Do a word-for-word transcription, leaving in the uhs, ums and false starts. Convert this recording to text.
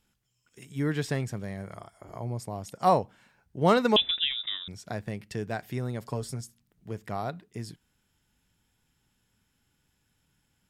you were just saying something. I, I almost lost it. Oh, one of the most things I think to that feeling of closeness with God is